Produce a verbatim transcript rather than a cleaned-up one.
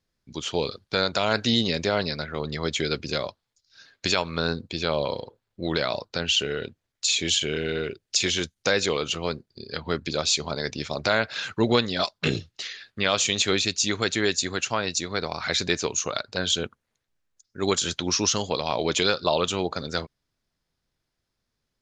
不错的。但当然，第一年、第二年的时候，你会觉得比较比较闷、比较无聊，但是其实其实待久了之后，也会比较喜欢那个地方。当然，如果你要你要寻求一些机会、就业机会、创业机会的话，还是得走出来。但是如果只是读书生活的话，我觉得老了之后，我可能在